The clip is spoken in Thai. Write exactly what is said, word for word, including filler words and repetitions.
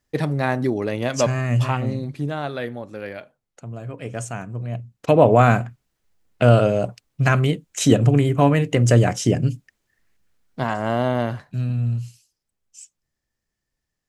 ไปทำงานอยู่อะไรเงี้ยแบใช่บใช่พังพินาศอะไรหมดเลยอ่ะทำลายพวกเอกสารพวกเนี้ยเพราะบอกว่าเอ่อนามิเขียนพวกนี้เพราะไม่ได้เต็มใจอยากเขียนอ่าอืม